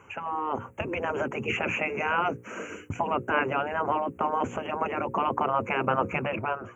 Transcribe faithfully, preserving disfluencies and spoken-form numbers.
és a többi nemzeti kisebbséggel fognak tárgyalni. Nem hallottam azt, hogy a magyarokkal akarnak ebben a kérdésben